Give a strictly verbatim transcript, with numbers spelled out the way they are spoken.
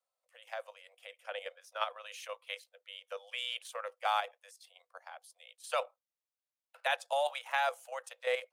pretty heavily, and Cade Cunningham is not really showcasing to be the lead sort of guy that this team perhaps needs. So that's all we have for today